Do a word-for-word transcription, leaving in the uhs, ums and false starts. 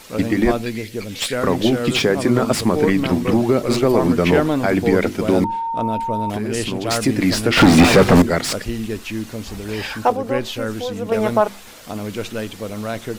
и билет. Прогулки тщательно осмотреть друг друга с головы до ног. Альберт Дон. Новости триста шестьдесят Ангарск.